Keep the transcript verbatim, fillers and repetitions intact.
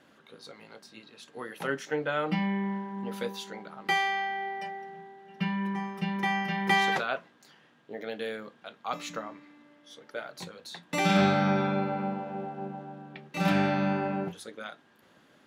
because I mean it's the easiest. Or your third string down, and your fifth string down. Just like that. You're gonna do an up strum, just like that. So it's just like that.